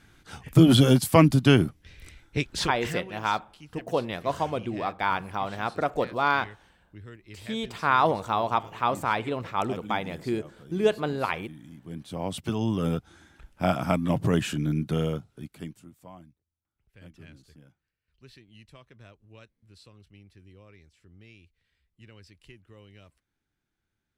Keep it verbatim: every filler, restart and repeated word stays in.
It was, it's fun to do. ไทยเสร็จนะครับทุกคนเนี่ยก็เข้ามาดูอาการเขานะครับปรากฏว่าที่เท้าของเขาครับเท้าซ้ายที่รองเท้าหลุดออกไปเนี่ยคือเลือดมันไหล went to hospital uh, had an operation and uh, he came through fine. Fantastic. Yeah. Listen, you talk about what the songs mean to the audience. For me, you know, as a kid growing up,